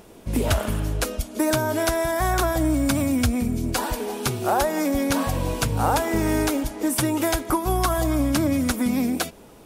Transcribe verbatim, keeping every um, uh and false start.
दिल ने आई आई सिंगे